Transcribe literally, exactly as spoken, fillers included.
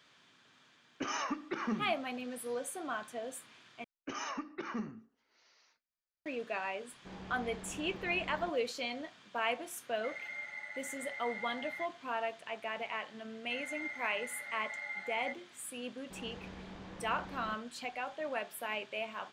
Hi, my name is Alyssa Matos, and for you guys on the T three Evolution by Bespoke. This is a wonderful product. I got it at an amazing price at dead sea boutique dot com. Check out their website. They have